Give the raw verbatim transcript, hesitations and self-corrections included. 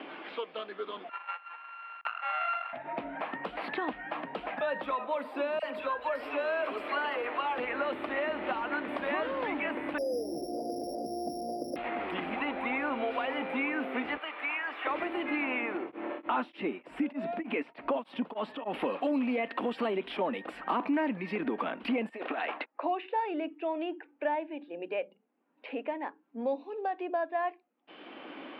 শ্রদ্ধা নিবেদন। স্টপ। জবর সেল জবর সেল এবার এলো সেল, দারুণ সেল, টিভিতে ডিল, মোবাইলে ডিল, ফ্রিজেতে ডিল, সবেতে ডিল আসছে। সিটিজ biggest cost to cost offer only at Khosla electronics, আপনার নিজের দোকান। TNC applied. খোসলা ইলেকট্রনিক প্রাইভেট লিমিটেড, ঠিকানা মোহনবাটি বাজার,